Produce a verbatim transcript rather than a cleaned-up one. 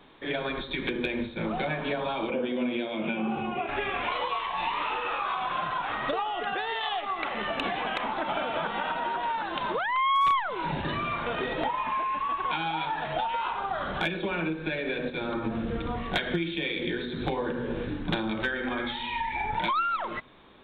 You're yelling stupid things, so go ahead and yell out whatever you want to yell out now. I just wanted to say that um, I appreciate your support uh, very much.